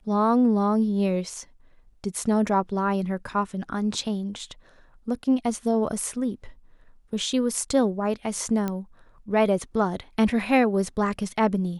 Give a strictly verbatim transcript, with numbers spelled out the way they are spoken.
Long, long years did Snowdrop lie in her coffin unchanged, looking as though asleep, for she was still white as snow, red as blood, and her hair was black as ebony.